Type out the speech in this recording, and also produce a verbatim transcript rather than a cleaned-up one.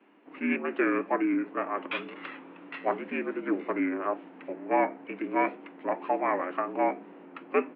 พี่ไม่เจอพอดีแต่อาจจะเป็นวันที่พี่ไม่ได้อยู่พอดีนะครับผมก็จริงๆก็รับเข้ามาหลายครั้งก็